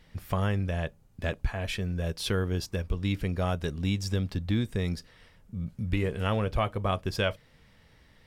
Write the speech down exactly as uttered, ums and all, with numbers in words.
find that that passion, that service, that belief in God that leads them to do things, be it, and I want to talk about this after.